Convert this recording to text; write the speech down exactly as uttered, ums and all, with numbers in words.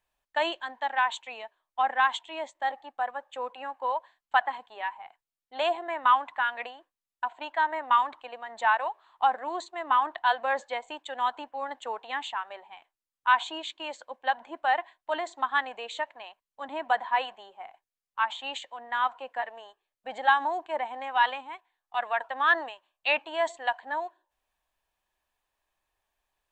कई अंतर्राष्ट्रीय और राष्ट्रीय स्तर की पर्वत चोटियों को फतह किया है। लेह में माउंट कांगड़ी, अफ्रीका में माउंट किलिमंजारो और रूस में माउंट अल्बर्स जैसी चुनौतीपूर्ण चोटियां शामिल हैं। आशीष की इस उपलब्धि पर पुलिस महानिदेशक ने उन्हें बधाई दी है। आशीष उन्नाव के कर्मी बिजलामऊ के रहने वाले हैं और वर्तमान में एटीएस लखनऊ